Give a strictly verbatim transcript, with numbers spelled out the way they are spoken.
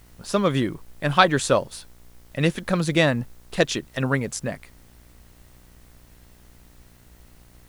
some of you, and hide yourselves, and if it comes again, catch it and wring its neck."